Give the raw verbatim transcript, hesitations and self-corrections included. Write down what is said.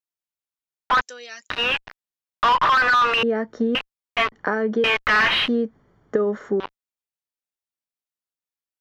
motoyaki, okonomiyaki, and agedashi tofu.